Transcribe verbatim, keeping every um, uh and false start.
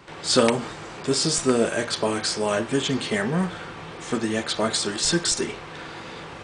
So this is the Xbox Live Vision camera for the Xbox three sixty.